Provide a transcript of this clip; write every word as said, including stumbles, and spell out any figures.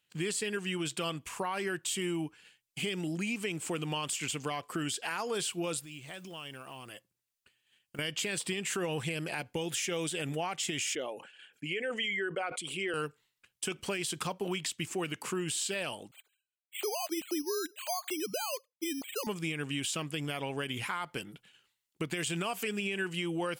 this interview was done prior to him leaving for the Monsters of Rock cruise. Alice was the headliner on it. And I had a chance to intro him at both shows and watch his show. The interview you're about to hear took place a couple weeks before the cruise sailed. So obviously we're talking about in some of the interview something that already happened. But there's enough in the interview worth